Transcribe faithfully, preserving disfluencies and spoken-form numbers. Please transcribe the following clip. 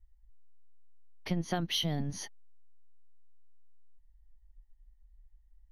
Consumptions.